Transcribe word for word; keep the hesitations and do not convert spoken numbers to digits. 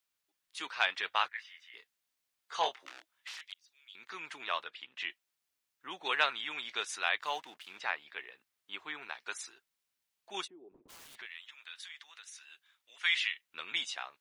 就看这八个细节。靠谱是比聪明更重要的品质。如果让你用一个词来高度评价一个人，你会用哪个词？过去我们一个人用的最多的词，无非是能力强、